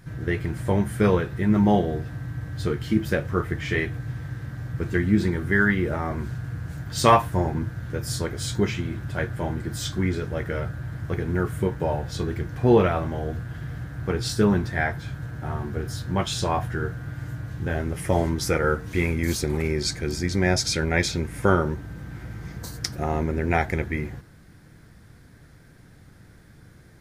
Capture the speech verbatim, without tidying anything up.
they can foam fill it in the mold so it keeps that perfect shape, but they're using a very um, soft foam that's like a squishy type foam. You could squeeze it like a like a Nerf football, so they can pull it out of the mold, but it's still intact, um, but it's much softer than the foams that are being used in these, because these masks are nice and firm, um, and they're not going to be